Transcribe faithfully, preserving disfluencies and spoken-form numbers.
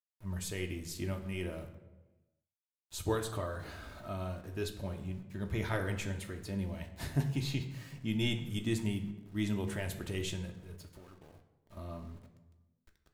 a Mercedes. You don't need a sports car uh, at this point. You, you're going to pay higher insurance rates anyway. you, you need, you just need reasonable transportation that, that's affordable. Um,